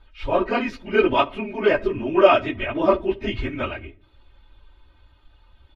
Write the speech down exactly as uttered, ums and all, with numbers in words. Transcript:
সরকারি স্কুলের বাথরুমগুলো এত নোংরা যে ব্যবহার করতেই ঘেন্না লাগে।